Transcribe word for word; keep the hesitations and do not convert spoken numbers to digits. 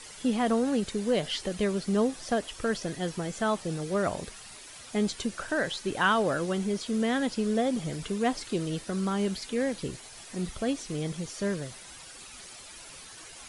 He had only to wish that there was no such person as myself in the world, and to curse the hour when his humanity led him to rescue me from my obscurity, and place me in his service.